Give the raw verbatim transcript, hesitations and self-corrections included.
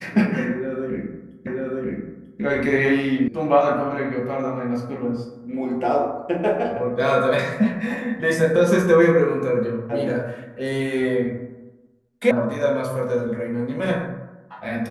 Creo que ahí tumbado el pobre leopardo en las curvas. Multado. Volteado también. Listo, entonces te voy a preguntar yo. A ver. Mira, eh, ¿qué es la mordida más fuerte del reino animal?